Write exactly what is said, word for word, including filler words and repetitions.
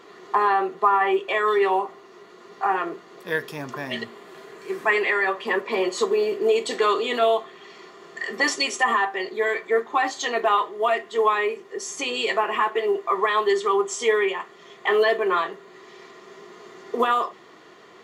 um, by aerial um, air campaign. By an aerial campaign. So we need to go, you know, this needs to happen. Your your question about what do I see about happening around Israel with Syria and Lebanon. Well,